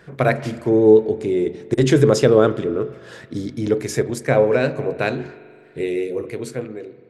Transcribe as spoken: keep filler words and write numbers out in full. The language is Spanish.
práctico o que de hecho es demasiado amplio, ¿no? Y, y lo que se busca ahora como tal, eh, o lo que buscan el,